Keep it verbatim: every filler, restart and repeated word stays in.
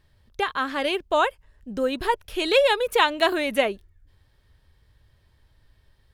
একটা আহারের পর দইভাত খেলেই আমি চাঙ্গা হয়ে যাই।